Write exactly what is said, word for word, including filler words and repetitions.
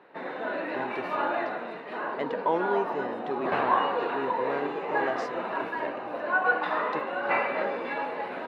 and defeat. And only then do we find that we have learned the lesson of faith.